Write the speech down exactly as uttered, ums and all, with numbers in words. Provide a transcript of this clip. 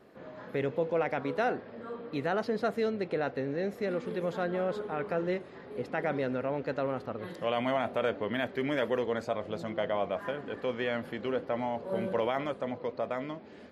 pero poco la capital. Y da la sensación de que la tendencia en los últimos años, alcalde, está cambiando. Ramón, ¿qué tal? Buenas tardes. Hola, muy buenas tardes. Pues mira, estoy muy de acuerdo con esa reflexión que acabas de hacer. Estos días en Fitur estamos comprobando, estamos constatando